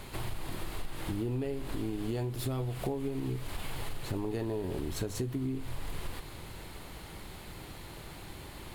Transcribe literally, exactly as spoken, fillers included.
yun na yang tu sama kovin sama gane sasitwi